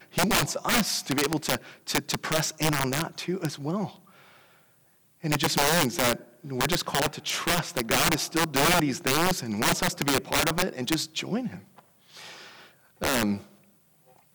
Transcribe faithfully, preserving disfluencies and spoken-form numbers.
He wants us to be able to, to, to press in on that too as well. And it just means that we're just called to trust that God is still doing these things and wants us to be a part of it and just join him. Um,